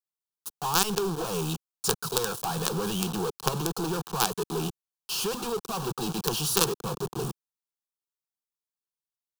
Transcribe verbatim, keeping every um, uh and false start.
Find a way to clarify that, whether you do it publicly or privately. Should do it publicly because you said it publicly.